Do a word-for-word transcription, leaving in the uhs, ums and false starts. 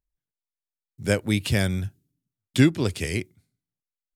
that we can duplicate